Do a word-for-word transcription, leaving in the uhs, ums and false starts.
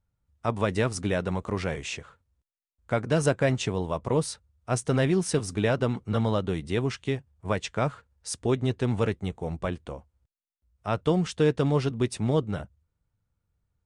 обводя взглядом окружающих. Когда заканчивал вопрос, остановился взглядом на молодой девушке в очках с поднятым воротником пальто. О том, что это может быть модно,